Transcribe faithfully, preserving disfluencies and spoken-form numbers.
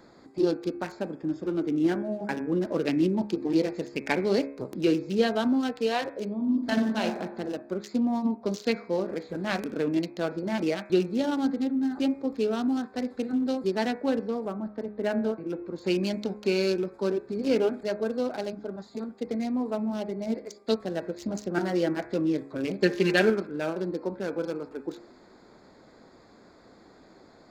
Digo, ¿qué pasa? Porque nosotros no teníamos algún organismo que pudiera hacerse cargo de esto. Y hoy día vamos a quedar en un stand-by hasta el próximo consejo regional, reunión extraordinaria, y hoy día vamos a tener un tiempo que vamos a estar esperando llegar a acuerdo, vamos a estar esperando los procedimientos que los CORES pidieron. De acuerdo a la información que tenemos, vamos a tener stock en la próxima semana, día martes o miércoles. Entonces, generaron la orden de compra de acuerdo a los recursos.